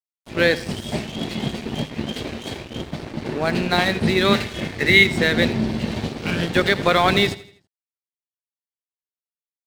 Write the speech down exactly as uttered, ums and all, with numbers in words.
Express one nine zero three seven जो कि बरौनी